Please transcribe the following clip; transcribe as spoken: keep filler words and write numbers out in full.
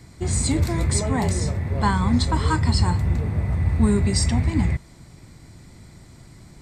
Super Express bound for Hakata. We will be stopping at